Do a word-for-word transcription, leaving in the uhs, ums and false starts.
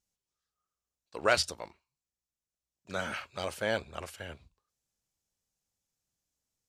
The rest of them, nah, not a fan, not a fan.